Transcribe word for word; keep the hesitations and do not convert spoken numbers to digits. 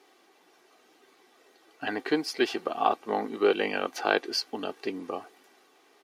Eine künstliche Beatmung über längere Zeit ist unabdingbar.